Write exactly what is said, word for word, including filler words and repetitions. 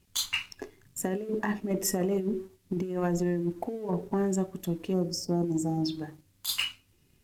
Salim Ahmed Salim ndiye waziri mkuu wa kwanza kutokea visiwani Zanzibar.